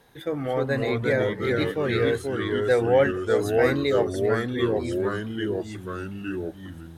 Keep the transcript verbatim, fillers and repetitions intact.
For more For than more eighty, than or eighty, or eighty-four years, eighty-four years, the world the was world finally was finally off. off, finally off, finally off.